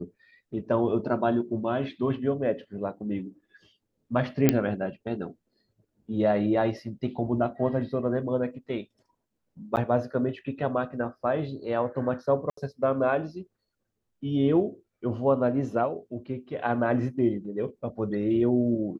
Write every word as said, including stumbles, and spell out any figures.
Então, eu trabalho com mais dois biomédicos lá comigo. Mais três, na verdade, perdão. E aí, aí sim tem como dar conta de toda a demanda que tem. Mas, basicamente, o que, que a máquina faz é automatizar o processo da análise e eu, eu vou analisar o que, que é a análise dele, entendeu? Para poder eu